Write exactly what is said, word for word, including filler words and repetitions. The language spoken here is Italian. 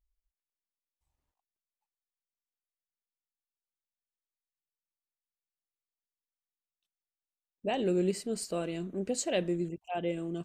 Bello, bellissima storia. Mi piacerebbe visitare una